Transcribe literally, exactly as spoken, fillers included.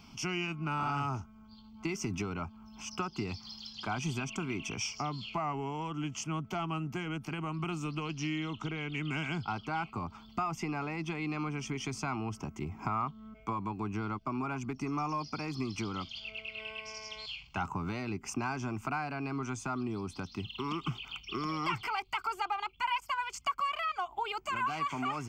Čo jedna? Ty si, Đuro. Što ti je? Kaži zašto vičeš. A Pavo, odlično, taman tebe, trebam brzo dođi i okreni me. A tako, pao si na leđa i ne možeš više sam ustati, ha? Pobogu, Đuro, pa moraš biti malo oprezni, Đuro. Tako velik, snažan frajera ne može sam ni ustati. Mm, mm. Dakle, tako zabavna predstava već tako rano ujutro. No daj pomozi.